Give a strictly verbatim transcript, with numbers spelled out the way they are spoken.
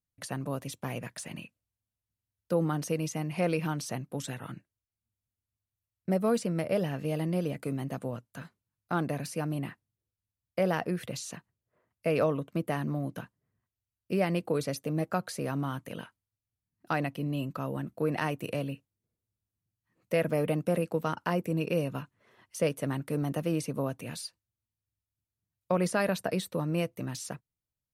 yhdeksänvuotispäiväkseni. Tumman sinisen Heli Hansen puseron. Me voisimme elää vielä neljäkymmentä vuotta, Anders ja minä. Elää yhdessä. Ei ollut mitään muuta. Iän ikuisesti me kaksi ja maatila. Ainakin niin kauan kuin äiti eli. Terveyden perikuva äitini Eeva, seitsemänkymmentäviisivuotias. Oli sairasta istua miettimässä,